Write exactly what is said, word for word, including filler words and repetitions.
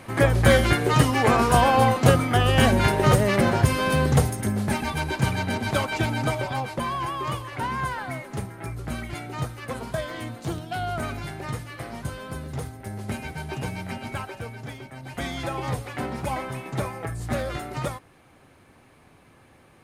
Can't make you a lonely man. Don't you know a woman was made to love, not to be beat on, walk, don't step, don't.